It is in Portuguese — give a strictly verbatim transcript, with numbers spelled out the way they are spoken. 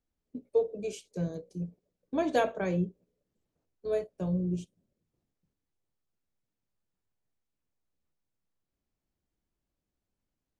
um pouco distante, mas dá para ir. Não é tão distante.